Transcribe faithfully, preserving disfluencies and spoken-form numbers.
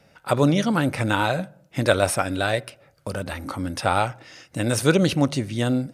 Abonniere meinen Kanal, hinterlasse ein Like oder deinen Kommentar, denn das würde mich motivieren,